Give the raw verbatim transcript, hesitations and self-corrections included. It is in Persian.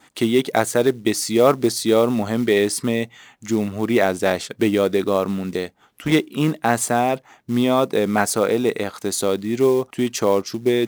که یک اثر بسیار بسیار مهم به اسم جمهوری ازش به یادگار مونده. توی این اثر میاد مسائل اقتصادی رو توی چارچوب